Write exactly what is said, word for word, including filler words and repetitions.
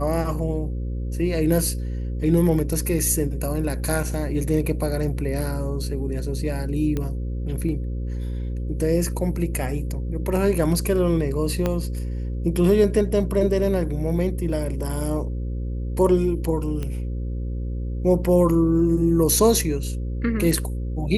trabajo, ¿sí? Hay unas, hay unos momentos que es sentado en la casa y él tiene que pagar empleados, seguridad social, IVA, en fin. Entonces es complicadito. Yo por eso digamos que los negocios, incluso yo intenté emprender en algún momento y la verdad, por, por, como por los socios que Ujú. escogí,